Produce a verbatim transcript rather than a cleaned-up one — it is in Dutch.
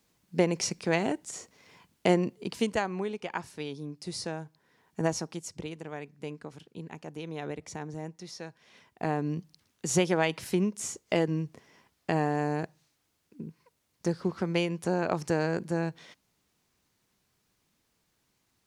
ben ik ze kwijt. En ik vind dat een moeilijke afweging tussen... En dat is ook iets breder waar ik denk over in academia werkzaam zijn. Tussen um, zeggen wat ik vind en uh, de goede gemeente of de... de